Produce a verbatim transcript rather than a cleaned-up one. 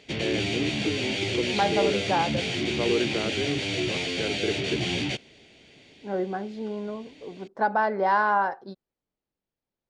é muito, muito mais valorizada. E valorizada, nossa, quero ter. Eu imagino trabalhar e